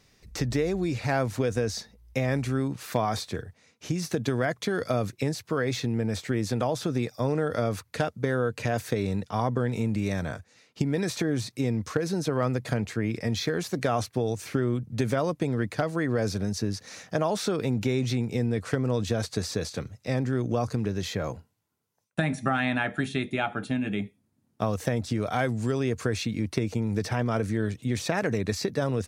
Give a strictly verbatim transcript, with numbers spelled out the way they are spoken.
Today we have with us Andrew Foster. He's the director of Inspiration Ministries and also the owner of Cupbearer Cafe in Auburn, Indiana. He ministers in prisons around the country and shares the gospel through developing recovery residences and also engaging in the criminal justice system. Andrew, welcome to the show. Thanks, Brian. I appreciate the opportunity. Oh, thank you. I really appreciate you taking the time out of your, your Saturday to sit down with